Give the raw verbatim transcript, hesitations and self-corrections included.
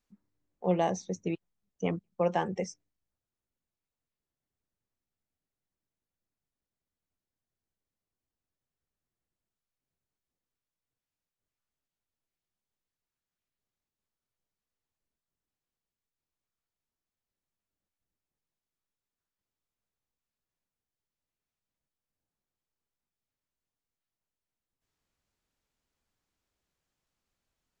o las festividades siempre importantes.